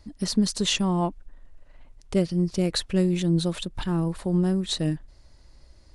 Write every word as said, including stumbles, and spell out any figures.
as Mister Sharp deadened the explosions of the powerful motor.